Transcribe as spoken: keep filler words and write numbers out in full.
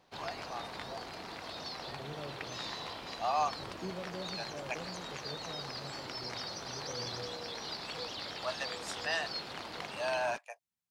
اه في برضه واحد صاحبنا كنت بسمع معاه ولا بنزيما. يا كانت